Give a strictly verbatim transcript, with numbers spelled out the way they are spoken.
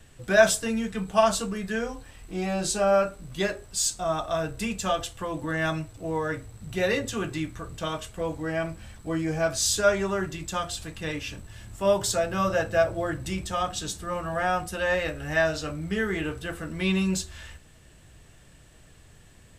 Best thing you can possibly do is uh, get uh, a detox program, or get into a detox program where you have cellular detoxification. Folks, I know that that word detox is thrown around today and it has a myriad of different meanings.